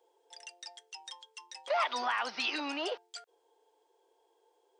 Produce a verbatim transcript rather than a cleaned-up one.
That lousy Uni!